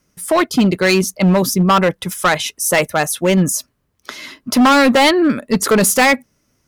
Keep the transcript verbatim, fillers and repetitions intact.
fourteen degrees in mostly moderate to fresh southwest winds. Tomorrow then, it's going to start